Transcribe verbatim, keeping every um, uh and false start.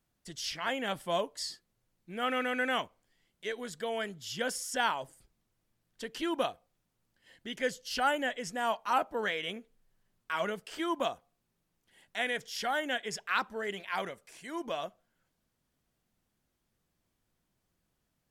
to China, folks. No, no, no, no, no. It was going just south to Cuba because China is now operating out of Cuba. And if China is operating out of Cuba,